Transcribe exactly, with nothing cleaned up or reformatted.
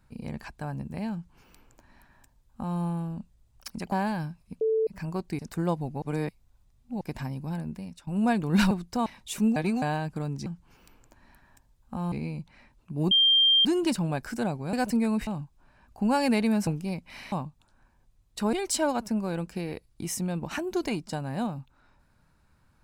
갔다 왔는데요. 어, 이제 간 것도 이제 둘러보고 뭐 이렇게 다니고 하는데 정말 놀라부터 중간이구나 그런지 어, 모든 게 정말 크더라고요. 같은 경우는 공항에 내리면서 온 게 어, 저 휠체어 같은 거 이렇게 있으면 뭐 한두 대 있잖아요.